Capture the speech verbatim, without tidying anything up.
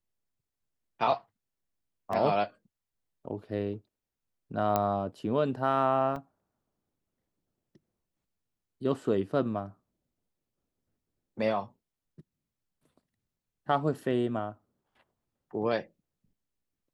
好，看好好了， ，OK。那请问它有水分吗？没有，它会飞吗？不会，